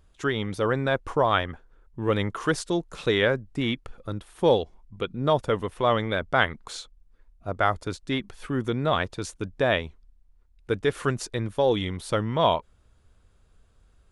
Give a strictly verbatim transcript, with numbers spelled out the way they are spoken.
Streams are in their prime, running crystal clear, deep and full, but not overflowing their banks, about as deep through the night as the day. The difference in volume so marked